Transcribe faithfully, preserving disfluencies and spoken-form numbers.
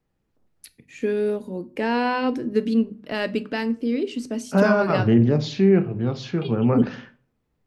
Je regarde The Big, euh, Big Bang Theory. Je sais pas si tu as Ah, regardé. mais bien sûr, bien sûr. Ouais, moi,